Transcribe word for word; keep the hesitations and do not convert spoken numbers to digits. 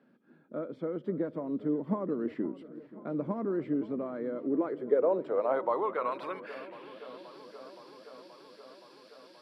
uh, so as to get on to harder issues. And the harder issues that I uh, would like to get on to, and I hope I will get on to them,